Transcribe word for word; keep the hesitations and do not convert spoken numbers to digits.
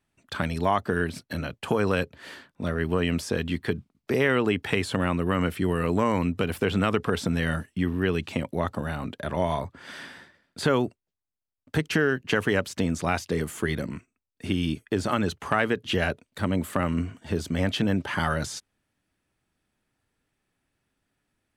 tiny lockers and a toilet. Larry Williams said you could barely pace around the room if you were alone, but if there's another person there, you really can't walk around at all. So picture Jeffrey Epstein's last day of freedom. He is on his private jet coming from his mansion in Paris.